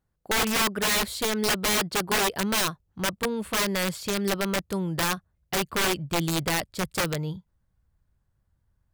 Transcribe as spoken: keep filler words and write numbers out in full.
ꯀꯣꯔꯤꯌꯣꯒ꯭ꯔꯥꯐ ꯁꯦꯝꯂꯕ ꯖꯒꯣꯏ ꯑꯃ ꯃꯄꯨꯡ ꯐꯥꯅ ꯁꯦꯝꯂꯕ ꯃꯇꯨꯡꯗ ꯑꯩꯈꯣꯏ ꯗꯤꯜꯂꯤꯗ ꯆꯠꯆꯕꯅꯤ꯫